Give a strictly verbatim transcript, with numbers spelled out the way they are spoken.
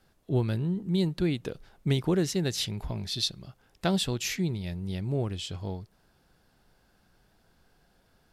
我们面对的美国的现在的情况是什么？当时候去年年末的时候，